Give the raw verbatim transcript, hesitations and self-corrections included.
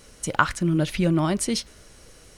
achtzehnhundertvierundneunzig